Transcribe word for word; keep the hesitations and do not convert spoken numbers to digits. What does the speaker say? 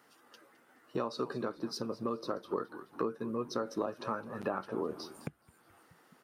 He also conducted some of Mozart's work, both in Mozart's lifetime and afterwards.